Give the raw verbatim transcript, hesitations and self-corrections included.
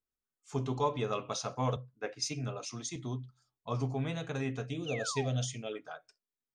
Fotocòpia del passaport de qui signa la sol·licitud o document acreditatiu de la seva nacionalitat.